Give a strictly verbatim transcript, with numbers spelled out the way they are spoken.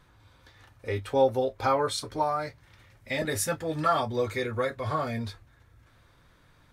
a twelve volt power supply, and a simple knob located right behind